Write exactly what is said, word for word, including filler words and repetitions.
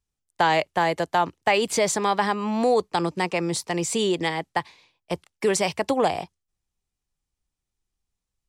Tai, tai, tota, tai itse asiassa mä oon vähän muuttanut näkemystäni siinä, että, että kyllä se ehkä tulee.